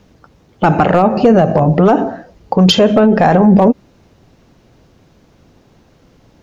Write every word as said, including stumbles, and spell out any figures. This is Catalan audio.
La parròquia de poble conserva encara un bon